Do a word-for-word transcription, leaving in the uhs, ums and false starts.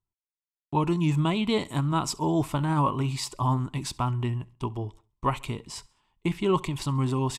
Well done, you've made it, and that's all for now, at least on expanding double brackets. If you're looking for some resources